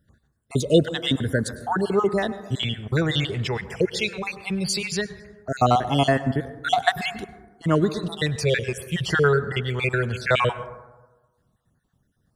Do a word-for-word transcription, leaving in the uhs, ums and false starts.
He's open to being a defensive coordinator again. He really enjoyed coaching late in the season. Uh, and I think, you know, we can get into his future maybe later in the show.